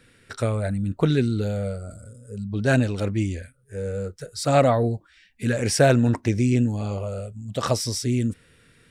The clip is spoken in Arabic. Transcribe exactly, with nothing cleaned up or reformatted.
يعني من كل البلدان الغربية سارعوا إلى إرسال منقذين ومتخصصين.